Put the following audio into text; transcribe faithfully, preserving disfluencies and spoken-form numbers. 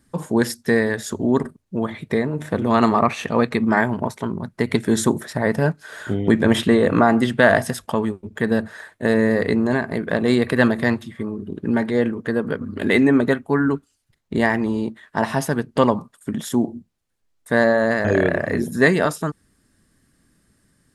في وسط صقور وحيتان، فاللي هو انا معرفش اواكب معاهم اصلا واتاكل في سوق في ساعتها، ويبقى مش ليا، ما عنديش بقى اساس قوي وكده. آه ان انا يبقى ليا كده مكانتي في المجال وكده، ب- لان المجال كله يعني على حسب الطلب في السوق. ايوه، دي حقيقة. فازاي اصلا